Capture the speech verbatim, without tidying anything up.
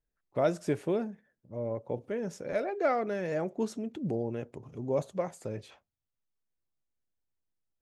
Quase que você foi? Ó, compensa? É legal, né? É um curso muito bom, né, pô? Eu gosto bastante.